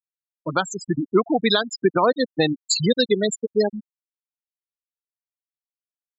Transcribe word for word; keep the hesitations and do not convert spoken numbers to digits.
Und was das für die Ökobilanz bedeutet, wenn Tiere gemästet werden?